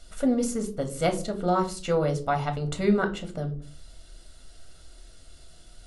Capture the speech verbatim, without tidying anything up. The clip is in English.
often misses the zest of life's joys by having too much of them.